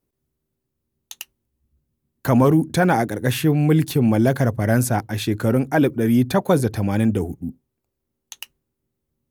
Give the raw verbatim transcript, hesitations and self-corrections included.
Kamaru tana a ƙarƙashin mulkin mallakar Faransa a shekarun alif ɗari takwas da tamanin da huɗu.